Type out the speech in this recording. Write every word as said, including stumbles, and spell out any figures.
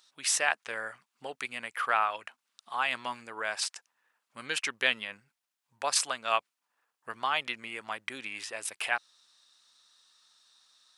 We sat there, moping in a crowd, I among the rest, when Mister Benyon, bustling up, reminded me of my duties as a captain.